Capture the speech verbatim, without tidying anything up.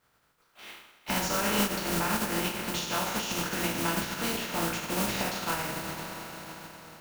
Er soll den mit dem Bann belegten staufischen König Manfred vom Thron vertreiben.